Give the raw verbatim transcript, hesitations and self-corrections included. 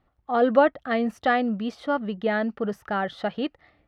Albert Einstein विश्व विज्ञान पुरस्कारसहित